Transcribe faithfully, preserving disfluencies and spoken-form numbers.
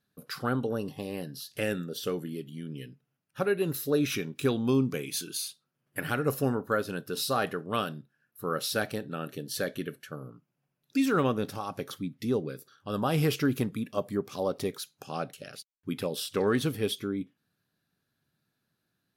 trembling hands end the Soviet Union? How did inflation kill moon bases? And how did a former president decide to run for a second non-consecutive term? These are among the topics we deal with on the My History Can Beat Up Your Politics podcast. We tell stories of history